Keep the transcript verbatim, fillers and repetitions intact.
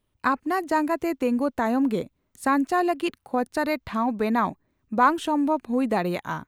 ᱟᱯᱱᱟᱨ ᱡᱟᱸᱜᱟᱛᱮ ᱛᱮᱸᱜᱳ ᱛᱟᱭᱚᱢ ᱜᱮ ᱥᱟᱧᱪᱟᱣ ᱞᱟᱹᱜᱤᱫ ᱠᱷᱚᱨᱪᱟ ᱨᱮ ᱴᱷᱟᱣ ᱵᱮᱱᱟᱣ ᱵᱟᱝ ᱥᱚᱢᱵᱷᱚᱵ ᱦᱩᱭ ᱫᱟᱲᱮᱭᱟᱜᱼᱟ ᱾